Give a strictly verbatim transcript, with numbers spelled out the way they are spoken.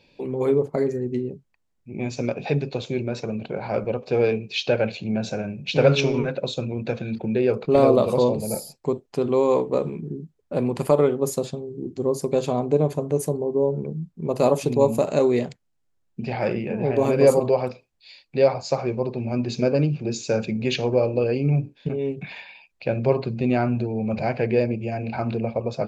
الموهبة في حاجة زي دي يعني. مثلا تحب التصوير مثلا، جربت تشتغل فيه مثلا؟ اشتغلت مم. شغلانات اصلا وانت في الكليه وكده لا لا والدراسه ولا لا؟ خالص، كنت اللي هو ب- متفرغ بس عشان الدراسة وكده، عشان عندنا في هندسة الموضوع ما تعرفش توفق مم. قوي يعني. دي حقيقه دي حقيقه. الموضوع انا هيبقى ليا برضو صعب. واحد ليا واحد صاحبي برضو مهندس مدني لسه في الجيش اهو بقى، الله يعينه. مم. كان برضو الدنيا عنده مدعكه جامد يعني، الحمد لله خلص